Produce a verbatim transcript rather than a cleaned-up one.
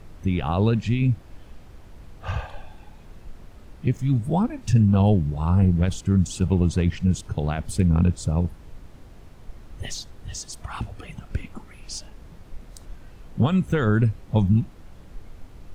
theology. If you wanted to know why Western civilization is collapsing on itself, this, this is probably the big reason. One third of